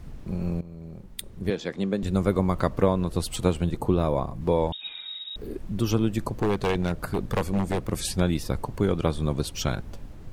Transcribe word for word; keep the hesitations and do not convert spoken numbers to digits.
wiesz, jak nie będzie nowego Maca Pro, no to sprzedaż będzie kulała, bo dużo ludzi kupuje to jednak, mówię o profesjonalistach, kupuje od razu nowy sprzęt.